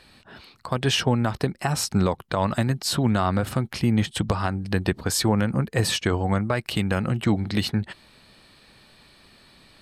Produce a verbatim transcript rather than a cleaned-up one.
konnte schon nach dem ersten Lockdown eine Zunahme von klinisch zu behandelnden Depressionen und Essstörungen bei Kindern und Jugendlichen